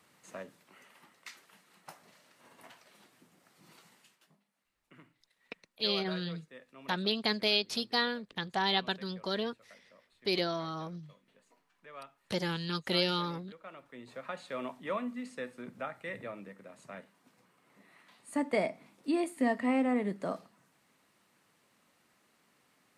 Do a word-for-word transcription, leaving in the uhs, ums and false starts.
ใส่Eh, también canté de chica, cantaba era parte de un coro, pero, pero no creo...